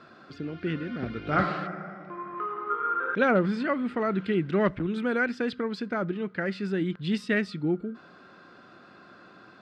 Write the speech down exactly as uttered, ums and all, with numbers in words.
você não perder nada, tá? Galera, você já ouviu falar do Keydrop? Um dos melhores sites para você estar tá abrindo caixas aí de C S G O com